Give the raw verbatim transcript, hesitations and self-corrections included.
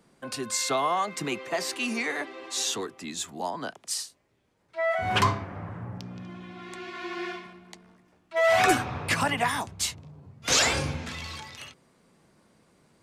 Haunted song to make pesky here? Sort these walnuts. Cut it out!